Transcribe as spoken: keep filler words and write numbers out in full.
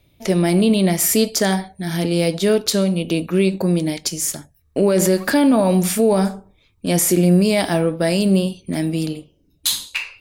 themanini na sita na hali ya joto ni degree kumi na tisa. Uwezekano wa mvua ni asilimia arobaini na mbili.